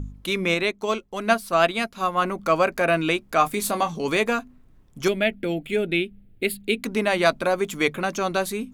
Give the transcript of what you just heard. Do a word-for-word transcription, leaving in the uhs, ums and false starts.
ਕੀ ਮੇਰੇ ਕੋਲ ਉਨ੍ਹਾਂ ਸਾਰੀਆਂ ਥਾਵਾਂ ਨੂੰ ਕਵਰ ਕਰਨ ਲਈ ਕਾਫ਼ੀ ਸਮਾਂ ਹੋਵੇਗਾ ਜੋ ਮੈਂ ਟੋਕੀਓ ਦੀ ਇਸ ਇੱਕ ਦਿਨਾ ਯਾਤਰਾ ਵਿੱਚ ਵੇਖਣਾ ਚਾਹੁੰਦਾ ਸੀ?